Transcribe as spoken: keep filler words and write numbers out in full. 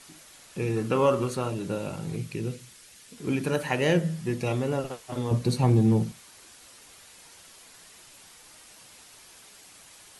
إيه ده برضه سهل ده يعني كده. قول لي ثلاث حاجات بتعملها لما بتصحى من النوم.